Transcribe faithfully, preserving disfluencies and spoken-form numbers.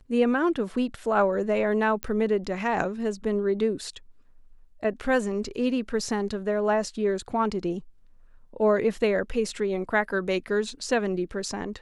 The amount of wheat flour they are now permitted to have has been reduced. At present, eighty percent of their last year's quantity, or if they are pastry and cracker bakers, seventy percent.